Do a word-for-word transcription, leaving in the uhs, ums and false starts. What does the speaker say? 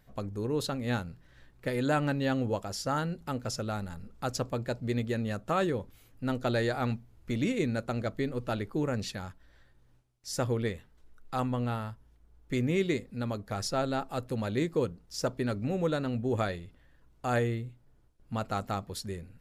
pagdurusang iyan, kailangan niyang wakasan ang kasalanan at sapagkat binigyan niya tayo ng kalayaang piliin na tanggapin o talikuran siya, sa huli, ang mga pinili na magkasala at tumalikod sa pinagmumula ng buhay ay matatapos din.